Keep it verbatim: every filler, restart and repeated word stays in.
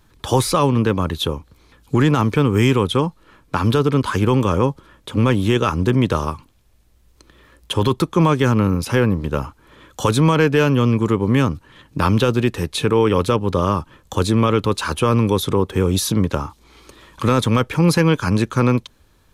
더 싸우는데 말이죠. 우리 남편 왜 이러죠? 남자들은 다 이런가요? 정말 이해가 안 됩니다. 저도 뜨끔하게 하는 사연입니다. 거짓말에 대한 연구를 보면 남자들이 대체로 여자보다 거짓말을 더 자주 하는 것으로 되어 있습니다. 그러나 정말 평생을 간직하는